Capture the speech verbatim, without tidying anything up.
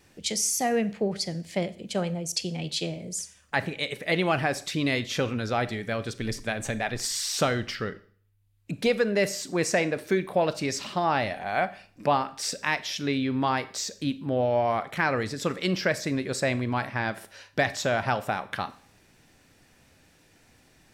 which is so important for during those teenage years. I think if anyone has teenage children as I do, they'll just be listening to that and saying that is so true. Given this, we're saying that food quality is higher, but actually you might eat more calories. It's sort of interesting that you're saying we might have better health outcome.